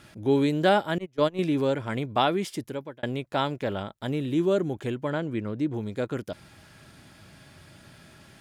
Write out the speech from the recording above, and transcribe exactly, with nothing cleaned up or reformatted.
गोविंदा आनी Johnny liver हांणी बावीस चित्रपटांनी काम केलां आनी लिव्हर मुखेलपणान विनोदी भुमिका करता.